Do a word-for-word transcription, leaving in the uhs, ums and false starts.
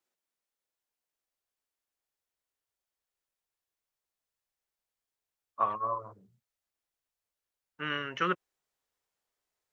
哦，嗯，就是